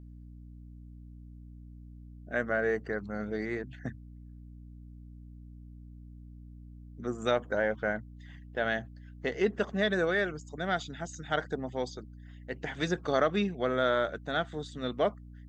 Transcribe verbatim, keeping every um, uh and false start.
عيب عليك يا ابن الغيين. بالظبط، ايوه فاهم. تمام. هي ايه التقنية اليدوية اللي بستخدمها عشان احسن حركة المفاصل؟ التحفيز الكهربي ولا التنفس من البطن